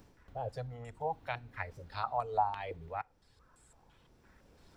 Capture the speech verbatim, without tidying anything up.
อาจจะมีพวกการขายสินค้าออนไลน์หรือว่า